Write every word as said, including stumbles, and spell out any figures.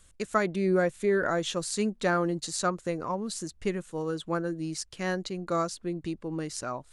If I do, I fear I shall sink down into something almost as pitiful as one of these canting, gossiping people myself.